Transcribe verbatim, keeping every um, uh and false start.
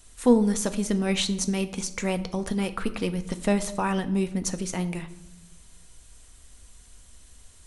Fullness of his emotions made this dread alternate quickly with the first violent movements of his anger.